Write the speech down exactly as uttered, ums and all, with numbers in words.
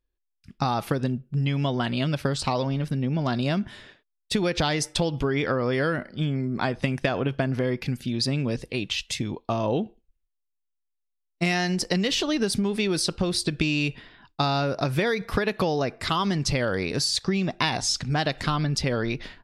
uh, for the new millennium, the first Halloween of the new millennium. To which I told Brie earlier, I think that would have been very confusing with H two O. And initially, this movie was supposed to be uh, a very critical, like, commentary, a Scream-esque meta commentary